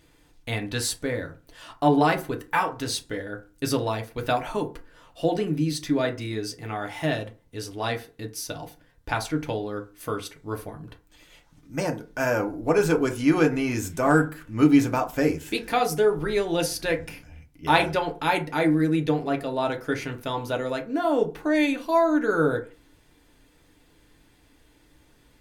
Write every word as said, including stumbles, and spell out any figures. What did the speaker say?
and despair. A life without despair is a life without hope. Holding these two ideas in our head is life itself. Pastor Toller, First Reformed. Man, uh, what is it with you and these dark movies about faith? Because they're realistic. Yeah. I don't. I I really don't like a lot of Christian films that are like, no, pray harder.